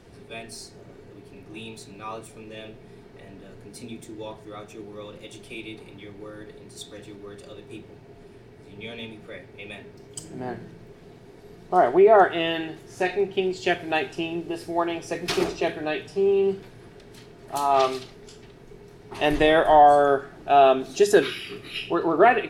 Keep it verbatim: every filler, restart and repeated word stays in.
these events, we can glean some knowledge from them, and uh, continue to walk throughout your world, educated in your word, and to spread your word to other people. In your name we pray. Amen. Amen. All right, we are in Second Kings chapter nineteen this morning. Second Kings chapter nineteen. Um, and there are um, just a... We're, we're right